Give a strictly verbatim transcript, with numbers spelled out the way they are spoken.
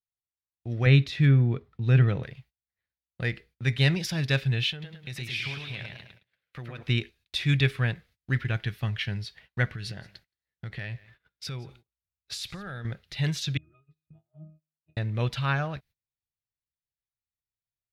way too literally. Like, the gamete size definition is a shorthand for what the two different reproductive functions represent, okay? So sperm tends to be and motile,